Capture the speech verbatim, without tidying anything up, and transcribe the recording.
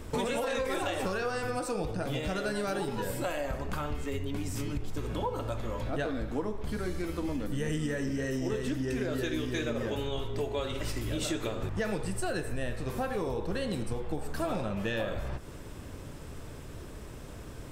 それはやめましょう。もう体に悪いんで。さやもう完全に水抜きとかどうなんだ黒。あとねご、ろっキロいけると思うんだよね。いやいやいやいや。俺じゅっキロ痩せる予定だからこのとおかにしゅうかんで。いやもう実はですね、ちょっとファビオトレーニング続行不可能なんで。